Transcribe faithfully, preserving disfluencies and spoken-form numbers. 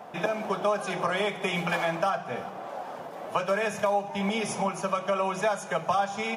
Dăm cu toții proiecte implementate. Vă doresc ca optimismul să vă călăuzească pașii